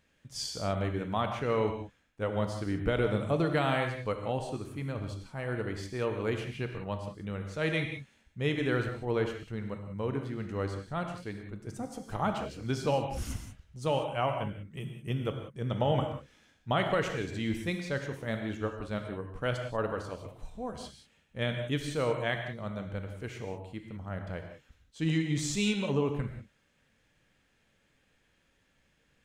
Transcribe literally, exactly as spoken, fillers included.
uh, maybe the macho that wants to be better than other guys, but also the female who's tired of a stale relationship and wants something new and exciting. Maybe there is a correlation between what motives you enjoy subconsciously, but it's not subconscious. And this is all, this is all out in, in, in the in the moment. My question is, do you think sexual fantasies represent a repressed part of ourselves? Of course. And if so, acting on them beneficial, keep them high and tight. So you, you seem a little... Con